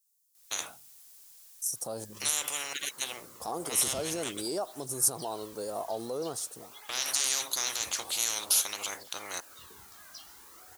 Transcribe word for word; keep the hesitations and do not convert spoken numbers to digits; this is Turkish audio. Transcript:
Staj. Kanka stajları niye yapmadın zamanında ya? Allah'ın aşkına. Bence yok kanka, çok iyi oldu sana bıraktım ya.